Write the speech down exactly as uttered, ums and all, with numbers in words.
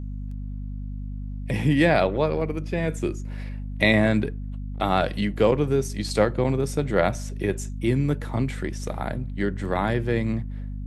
Yeah, what what are the chances? And uh, you go to this, you start going to this address. It's in the countryside. You're driving